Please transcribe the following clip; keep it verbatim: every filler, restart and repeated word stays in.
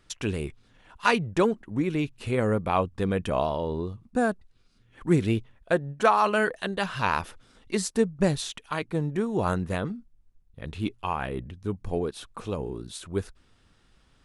Honestly, I don't really care about them at all, but really a dollar and a half is the best I can do on them." And he eyed the poet's clothes with